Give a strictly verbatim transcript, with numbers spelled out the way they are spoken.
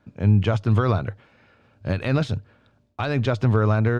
and Justin Verlander. And, and listen, I think Justin Verlander